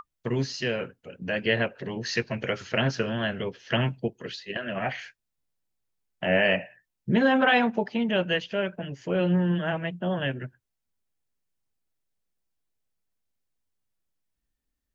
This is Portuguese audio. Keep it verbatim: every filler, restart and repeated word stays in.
Prússia, da Guerra Prússia contra a França, eu não lembro, franco-prussiano, eu acho. É, me lembra aí um pouquinho da, da história, como foi, eu não, realmente não lembro.